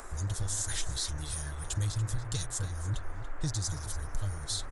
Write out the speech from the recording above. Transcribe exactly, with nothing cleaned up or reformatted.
wonderful freshness in the air which made him forget for a moment his desire for repose.